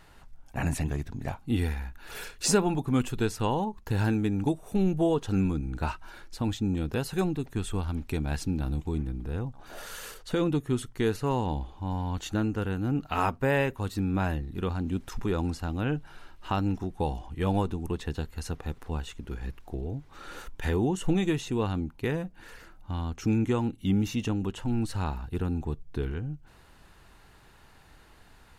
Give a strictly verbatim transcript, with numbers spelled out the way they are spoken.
라는 생각이 듭니다. 예, 시사본부 금요초대석 대한민국 홍보 전문가 성신여대 서경덕 교수와 함께 말씀 나누고 있는데요. 서경덕 교수께서 어, 지난달에는 아베 거짓말 이러한 유튜브 영상을 한국어, 영어 등으로 제작해서 배포하시기도 했고 배우 송혜교 씨와 함께 어, 중경 임시정부 청사 이런 곳들